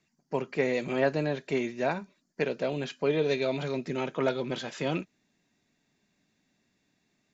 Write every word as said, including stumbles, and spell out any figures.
porque me voy a tener que ir ya, pero te hago un spoiler de que vamos a continuar con la conversación.